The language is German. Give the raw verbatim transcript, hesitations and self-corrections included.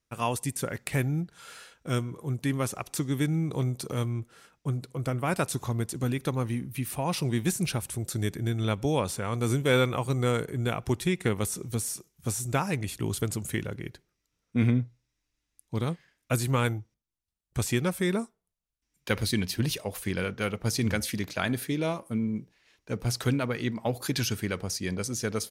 heraus, die zu erkennen ähm, und dem was abzugewinnen und ähm, und und dann weiterzukommen. Jetzt überleg doch mal, wie wie Forschung, wie Wissenschaft funktioniert in den Labors, ja. Und da sind wir dann auch in der in der Apotheke. Was was was ist denn da eigentlich los, wenn es um Fehler geht? Mhm. Oder? Also ich meine, passieren da Fehler? Da passieren natürlich auch Fehler. Da, da passieren ganz viele kleine Fehler und da können aber eben auch kritische Fehler passieren. Das ist ja das,